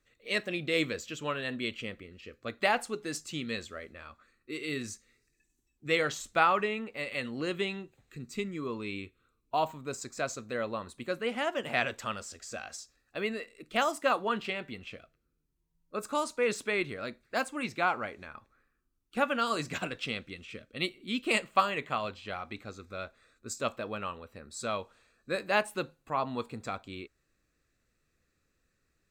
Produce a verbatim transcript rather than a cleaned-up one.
Anthony Davis just won an N B A championship. Like, that's what this team is right now. It is they are spouting and, and living continually off of the success of their alums because they haven't had a ton of success. I mean, Cal's got one championship. Let's call a spade a spade here. Like, that's what he's got right now. Kevin Ollie's got a championship, and he, he can't find a college job because of the, the stuff that went on with him. So th- that's the problem with Kentucky.